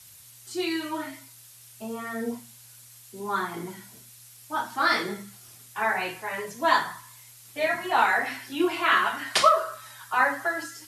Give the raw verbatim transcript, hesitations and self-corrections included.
two, and one. What fun. All right, friends. Well, there we are. You have whew, our first